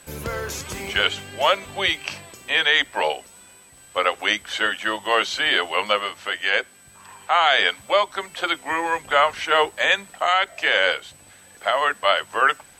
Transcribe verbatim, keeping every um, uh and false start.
Just one week in April, but a week Sergio Garcia will never forget. Hi, and welcome to the Grill Room Golf Show and Podcast, powered by Vertical